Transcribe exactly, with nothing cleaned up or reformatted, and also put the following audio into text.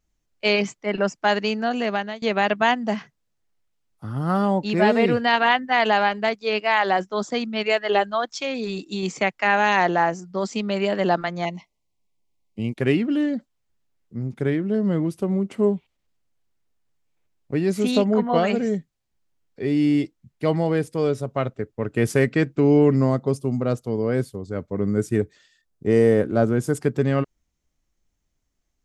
Este, los padrinos le van a llevar banda Ah, ok. y va a haber una banda. La banda llega a las doce y media de la noche y, y se acaba a las dos y media de la mañana. Increíble, increíble, me gusta mucho. Oye, eso está Sí, muy ¿cómo ves? padre. ¿Y cómo ves toda esa parte? Porque sé que tú no acostumbras todo eso, o sea, por un decir, eh, las veces que he tenido